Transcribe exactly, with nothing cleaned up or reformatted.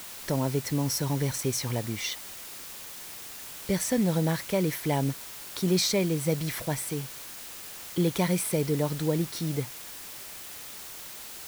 tant un vêtement se renversait sur la bûche. Personne ne remarqua les flammes qui léchaient les habits froissés, les caressaient de leurs doigts liquides.